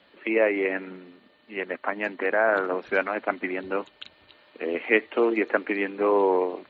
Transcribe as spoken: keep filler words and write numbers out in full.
C I A y en, y en España entera los ciudadanos están pidiendo eh, gestos y están pidiendo